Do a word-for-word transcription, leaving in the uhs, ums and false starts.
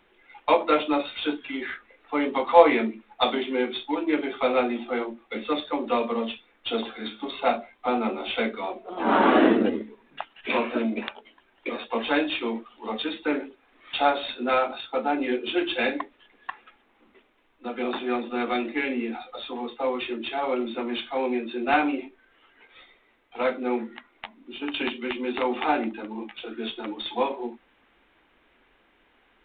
Obdarz nas wszystkich Twoim pokojem, abyśmy wspólnie wychwalali Twoją ojcowską dobroć przez Chrystusa, Pana naszego. Amen. Po tym rozpoczęciu uroczystym czas na składanie życzeń, nawiązując do Ewangelii, a słowo stało się ciałem, zamieszkało między nami. Pragnę życzyć, byśmy zaufali temu przedwiecznemu słowu.